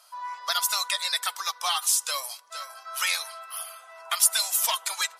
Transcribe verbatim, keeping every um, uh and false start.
But I'm still getting a couple of bucks though. Real. I'm still fucking with